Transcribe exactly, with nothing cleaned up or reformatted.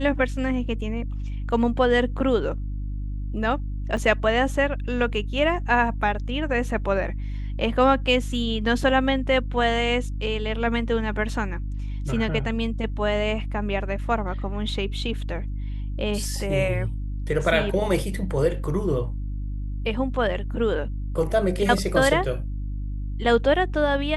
los personajes que tienen como un poder crudo, ¿no? O sea, puede hacer lo que quiera a partir de ese poder. Es como que si no solamente puedes eh, leer la mente de una persona, sino que Ajá. también te puedes cambiar de forma, como un shapeshifter. Este, Sí. Pero para, sí, ¿cómo me dijiste un poder crudo? es un poder crudo. Contame, ¿qué La es ese autora, concepto? la autora todavía